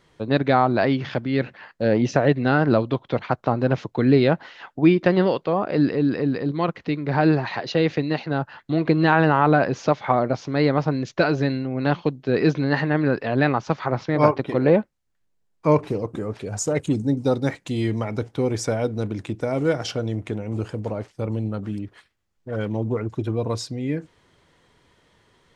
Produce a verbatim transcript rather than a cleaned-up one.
نرجع لأي خبير آه، يساعدنا، لو دكتور حتى عندنا في الكلية. وتاني نقطة ال- ال- ال- الماركتينج، هل ح- شايف إن إحنا ممكن نعلن على الصفحة الرسمية مثلا، نستأذن وناخد إذن إن إحنا نعمل إعلان على الصفحة الرسمية بتاعت اوكي الكلية؟ اوكي اوكي اوكي هسا اكيد نقدر نحكي مع دكتور يساعدنا بالكتابة، عشان يمكن عنده خبرة اكثر منا بموضوع الكتب الرسمية.